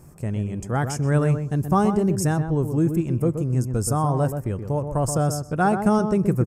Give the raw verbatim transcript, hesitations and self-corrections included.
any interaction really, and find an example of Luffy invoking his bizarre left field thought process, but I can't think of a